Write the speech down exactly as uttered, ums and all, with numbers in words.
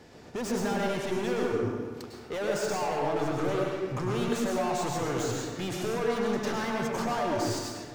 This is not anything new. Aristotle, one of the great Greek philosophers, before even the time of Christ,